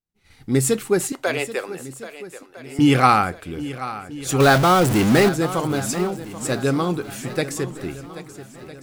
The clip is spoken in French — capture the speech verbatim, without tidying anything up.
Mais cette fois-ci par Internet. Miracle. Sur la base des mêmes informations, sa demande fut acceptée.